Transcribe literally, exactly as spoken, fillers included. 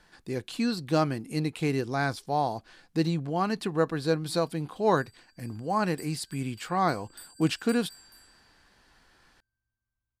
The accused gunman indicated last fall that he wanted to represent himself in court and wanted a speedy trial, which could have